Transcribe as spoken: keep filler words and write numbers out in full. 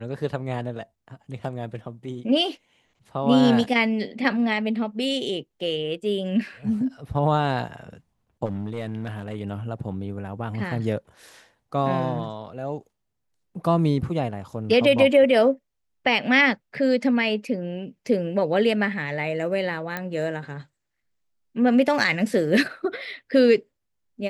มันก็คือทำงานนั่นแหละนี่ทำงานเป็นฮ็อบบี้นี่เพราะนี่ว่ามีการทำงานเป็นฮ็อบบี้อีกเก๋จริง เพราะว่าผมเรียนมหาลัยอยู่เนาะแล้วผมมีเวลาว่างค่อนข้างเยอะค่ะก็เออแล้วก็มีผู้ใหญ่หลายคนเดี๋ยวเดี๋ยวเขาบอกเดี๋ยวเดี๋ยวเดี๋ยวแปลกมากคือทำไมถึงถึงบอกว่าเรียนมหาลัยแล้วเวลาว่างเยอะล่ะคะมันไม่ต้องอ่านหนังสือคือ